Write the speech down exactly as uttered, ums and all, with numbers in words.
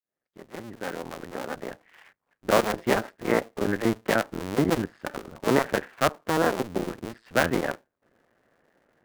ge vidare om man vill göra det. Dagens gäst är Ulrika Nielsen. Hon är författare och bor i Sverige.